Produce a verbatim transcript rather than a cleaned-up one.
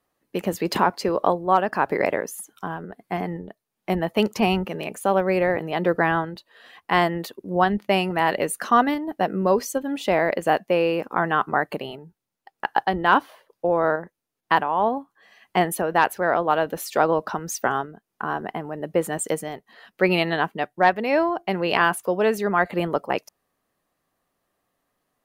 because we talk to a lot of copywriters um, and in the think tank, in the accelerator, in the underground. And one thing that is common that most of them share is that they are not marketing enough or at all. And so that's where a lot of the struggle comes from. Um, and when the business isn't bringing in enough revenue, and we ask, well, what does your marketing look like?